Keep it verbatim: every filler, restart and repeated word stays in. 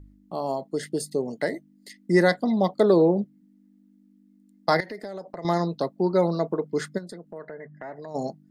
పుష్పిస్తూ ఉంటాయి. ఈ రకం మొక్కలు పగటి కాల ప్రమాణం తక్కువగా ఉన్నప్పుడు పుష్పించకపోవటానికి కారణం